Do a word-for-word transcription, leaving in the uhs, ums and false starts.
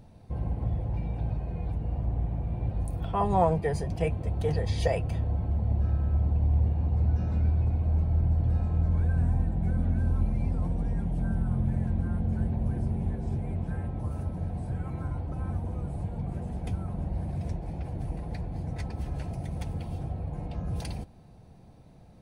How long does it take to get a shake?